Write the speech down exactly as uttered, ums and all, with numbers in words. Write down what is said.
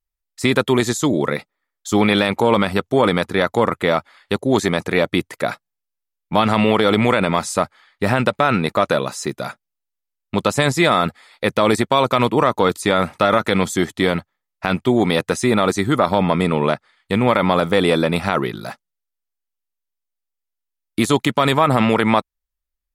Siitä tulisi suuri, suunnilleen kolme ja puoli metriä korkea ja kuusi metriä pitkä. Vanha muuri oli murenemassa ja häntä pänni katella sitä. Mutta sen sijaan, että olisi palkannut urakoitsijan tai rakennusyhtiön, hän tuumi, että siinä olisi hyvä homma minulle ja nuoremmalle veljelleni Harrylle. Isukki pani vanhan muurin mat-